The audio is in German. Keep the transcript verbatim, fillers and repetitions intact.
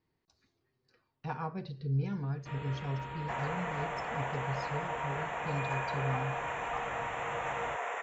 Er arbeitete mehrmals mit dem Schauspieler Alan Bates und Regisseur Harold Pinter zusammen.